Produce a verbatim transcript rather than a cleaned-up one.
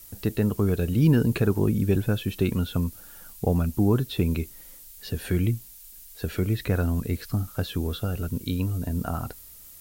det, den ryger der lige ned en kategori i velfærdssystemet, som, hvor man burde tænke, selvfølgelig, selvfølgelig skal der nogle ekstra ressourcer eller den ene eller den anden art